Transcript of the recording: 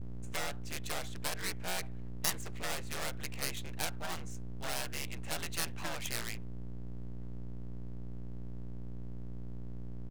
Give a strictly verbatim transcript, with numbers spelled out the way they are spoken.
Start to charge the battery pack and supplies your application at once via the intelligent power sharing.